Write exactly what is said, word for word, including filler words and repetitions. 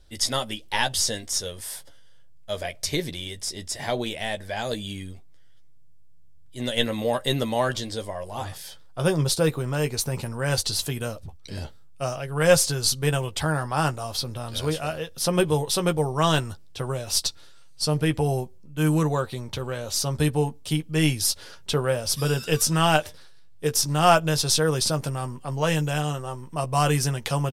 it's not the absence of of activity. It's it's how we add value in the in the more in the margins of our life. I think the mistake we make is thinking rest is feet up. Yeah, uh, like rest is being able to turn our mind off. Sometimes yeah, we right. I, some people some people run to rest. Some people do woodworking to rest. Some people keep bees to rest. But it, it's not it's not necessarily something I'm I'm laying down and I'm my body's in a coma